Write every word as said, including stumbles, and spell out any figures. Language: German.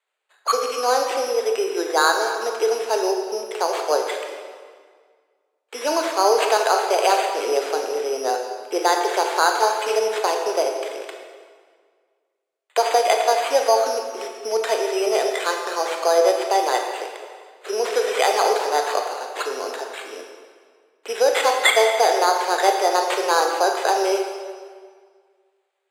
sowie die neunzehnjährige Juliane mit ihrem Verlobten Klaus Wolski. Die junge Frau stammt aus der ersten Ehe von Irene. Ihr leiblicher Vater fiel im Zweiten Weltkrieg. Doch seit etwa vier Wochen liegt Mutter Irene im Krankenhaus Golditz bei Leipzig. Sie musste sich einer Unterleibsoperation unterziehen. Die Wirtschaftsschwester im Lazarett der Nationalen Volksarmee